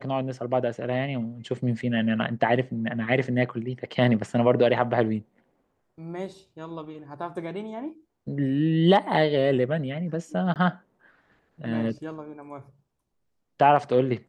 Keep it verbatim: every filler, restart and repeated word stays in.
نقعد نسال بعض اسئله يعني ونشوف مين فينا يعني. انا انت عارف ان انا عارف ان هي كليتك يعني، بس انا برضو قاري حبه حلوين. ماشي يلا بينا، هتعرف تجاريني يعني؟ لا غالبا يعني، بس ها. أه ماشي يلا بينا، موافق. تعرف تقول لي